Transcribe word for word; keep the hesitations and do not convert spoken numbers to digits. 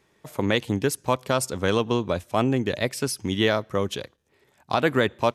for making this podcast available by funding the Access Media project. Other great podcasts